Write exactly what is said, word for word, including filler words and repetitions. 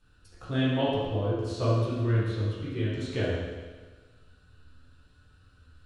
Clan multiplied, the sons and grandsons began to scatter.